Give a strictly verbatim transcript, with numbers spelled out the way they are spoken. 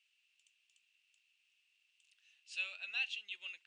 So imagine you want to